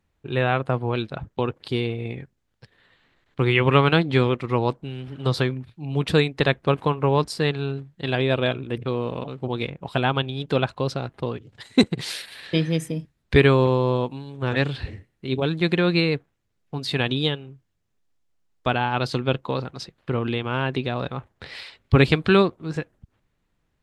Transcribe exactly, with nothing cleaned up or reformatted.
le da hartas vueltas, porque, porque yo por lo menos, yo robot mm, no soy mucho de interactuar con robots en, en la vida real. De hecho, como que ojalá manito las cosas, todo bien. Sí, sí, sí. Pero, mm, a ver, igual yo creo que funcionarían para resolver cosas, no sé, problemáticas o demás. Por ejemplo,